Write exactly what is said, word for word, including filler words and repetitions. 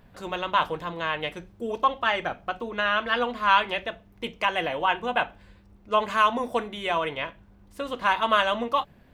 คือมันลำบากคนทำงานไงคือกูต้องไปแบบประตูน้ำร้านรองเท้าอย่างเงี้ยแต่ติดกันหลายๆวันเพื่อแบบรองเท้ามึงคนเดียวอะไรเงี้ยซึ่งสุดท้ายเอามาแล้วมึงก็